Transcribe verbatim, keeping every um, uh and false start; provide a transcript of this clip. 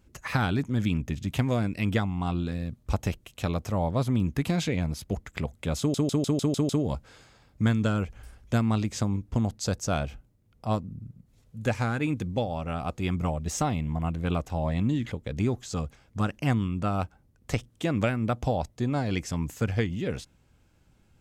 härligt med vintage. Det kan vara en, en gammal eh, Patek Calatrava som inte kanske är en sportklocka så så så så så, så. Men där där man liksom på något sätt så här, ja, det här är inte bara att det är en bra design man hade velat ha i en ny klocka. Det är också varenda tecken, varenda patina är liksom förhöjer.